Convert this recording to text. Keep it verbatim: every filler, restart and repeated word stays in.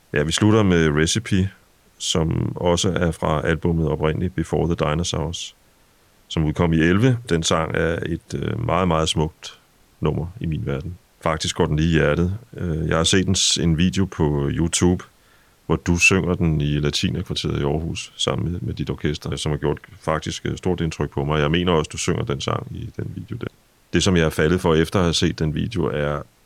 Ja, vi slutter med Recipe, som også er fra albumet oprindeligt Before the Dinosaurs, som udkom i elleve. Den sang er et meget, meget smukt nummer i min verden. Faktisk går den lige i hjertet. Jeg har set en video på YouTube, hvor du synger den i Latinerkvarteret i Aarhus sammen med, med dit orkester, som har gjort faktisk stort indtryk på mig. Jeg mener også, du synger den sang i den video der. Det, som jeg er faldet for efter at have set den video, er